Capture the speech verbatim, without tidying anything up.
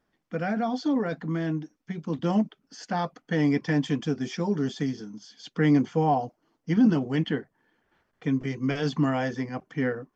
But I'd also recommend people don't stop paying attention to the shoulder seasons, spring and fall. Even the winter can be mesmerizing up here.